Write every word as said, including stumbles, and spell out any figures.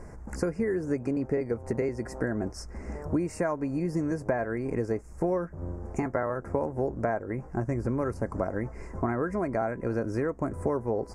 So here is the guinea pig of today's experiments. We shall be using this battery. It is a four amp hour twelve volt battery. I think it's a motorcycle battery. When I originally got it, it was at zero point four volts.